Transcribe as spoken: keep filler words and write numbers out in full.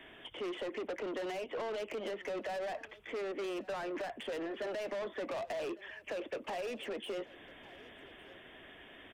to so people can donate, or they can just go direct to the blind veterans, and they've also got a Facebook page, which is